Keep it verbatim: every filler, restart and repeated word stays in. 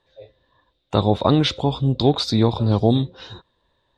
Darauf angesprochen, druckste Jochen herum.